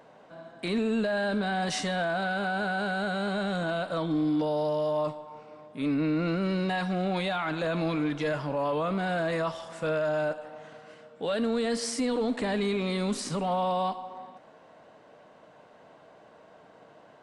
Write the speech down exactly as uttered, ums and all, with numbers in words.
إلا ما شاء الله إنه يعلم الجهر وما يخفى ونيسرك لليسرى